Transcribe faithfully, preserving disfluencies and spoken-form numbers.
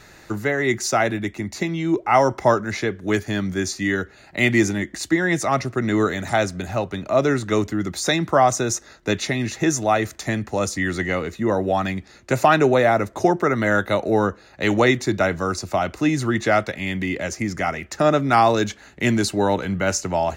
We're very excited to continue our partnership with him this year. Andy is an experienced entrepreneur and has been helping others go through the same process that changed his life ten plus years ago. If you are wanting to find a way out of corporate America or a way to diversify, please reach out to Andy, as he's got a ton of knowledge in this world. And best of all,